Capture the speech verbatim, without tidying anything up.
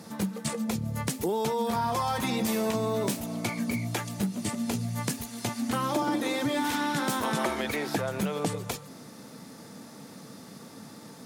Oh, I want you. I want him. I'm